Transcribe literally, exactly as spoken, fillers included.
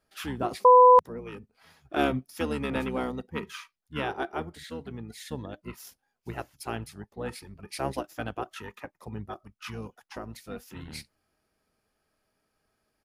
True, that's brilliant. Um, filling in anywhere on the pitch. Yeah, I, I would have sold him in the summer if we had the time to replace him, but it sounds like Fenerbahce kept coming back with joke transfer fees.